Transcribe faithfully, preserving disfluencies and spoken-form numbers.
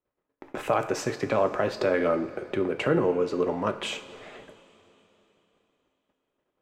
I thought the sixty dollars price tag on Doom Eternal was a little much.